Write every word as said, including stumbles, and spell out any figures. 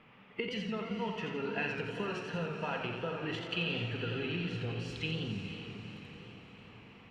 It is not notable as the first third-party published game to the released on Steam.